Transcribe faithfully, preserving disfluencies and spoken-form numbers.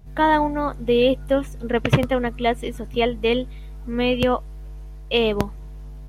Cada uno de estos representa una clase social del medioevo.